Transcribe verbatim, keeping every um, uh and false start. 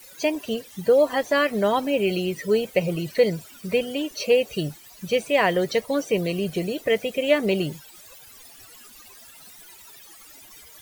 बच्चन की दो हज़ार नौ में रिलीज हुई पहली फिल्म दिल्ली छह थी, जिसे आलोचकों से मिली जुली प्रतिक्रिया मिली।